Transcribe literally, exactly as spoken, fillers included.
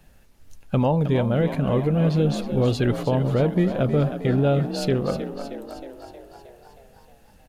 Among the American organizers was the Reform Rabbi Abba Hillel Silver.